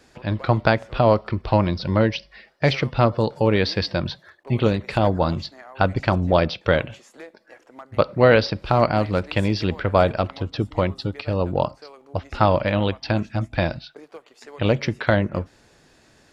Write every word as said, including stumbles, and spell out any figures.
and compact power components emerged, extra powerful audio systems, including C A W ones, had become widespread. But whereas a power outlet can easily provide up to two point two kilowatts of power at only ten amperes, electric current of